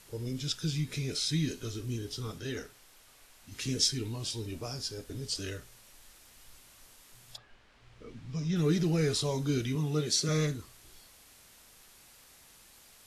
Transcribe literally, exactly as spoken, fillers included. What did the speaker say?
I mean, just because you can't see it doesn't mean it's not there. You can't see the muscle in your bicep, and it's there. But, you know, either way, it's all good. You want to let it sag?